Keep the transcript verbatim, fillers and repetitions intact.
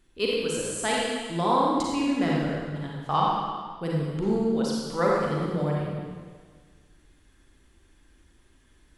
It was a sight long to be remembered and a thought when the boom was broken in the morning.